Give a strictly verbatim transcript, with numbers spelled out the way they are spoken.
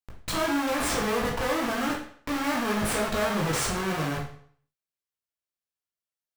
Ten years later, the Netherlands sent over the Smyrna.